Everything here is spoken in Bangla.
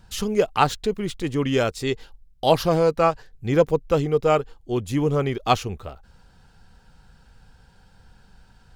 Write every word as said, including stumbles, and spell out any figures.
সঙ্গে আষ্টেপৃষ্ঠে জড়িয়ে আছে অসহায়তা, নিরাপত্তাহীনতার ও জীবনহানির আশঙ্কা।